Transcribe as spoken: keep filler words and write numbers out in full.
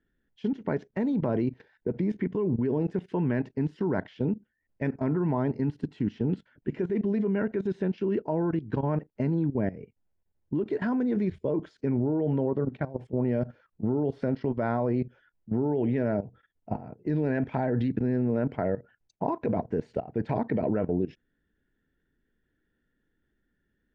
Shouldn't surprise anybody that these people are willing to foment insurrection and undermine institutions because they believe America is essentially already gone anyway. Look at how many of these folks in rural Northern California, rural Central Valley, rural, you know, uh, Inland Empire, deep in the Inland Empire, talk about this stuff. They talk about revolution.